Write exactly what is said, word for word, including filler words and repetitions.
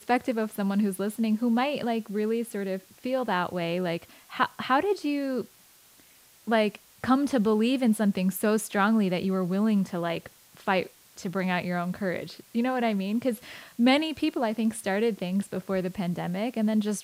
perspective of someone who's listening who might like really sort of feel that way, like how how did you like come to believe in something so strongly that you were willing to like fight to bring out your own courage? You know what I mean? Because many people, I think, started things before the pandemic and then just